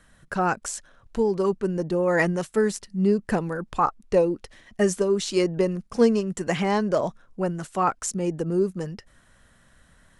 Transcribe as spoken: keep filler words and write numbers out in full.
Cox pulled open the door, and the first newcomer popped out, as though she had been clinging to the handle when the fox made the movement.